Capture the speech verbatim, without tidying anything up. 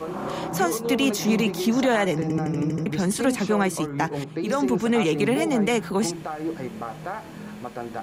선수들이 주의를 기울여야 되는 변수로 작용할 수 있다. 이런 부분을 얘기를 했는데 그것이